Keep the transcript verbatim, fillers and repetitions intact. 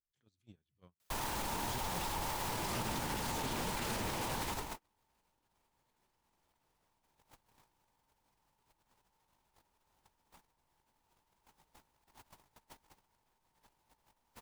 rozwijać, bo